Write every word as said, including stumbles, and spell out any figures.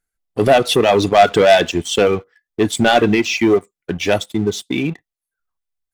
Well, that's what I was about to add you. So it's not an issue of adjusting the speed.